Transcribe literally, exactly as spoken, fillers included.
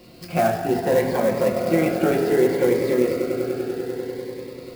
Cast the aesthetics are, it's like serious story, serious story, serious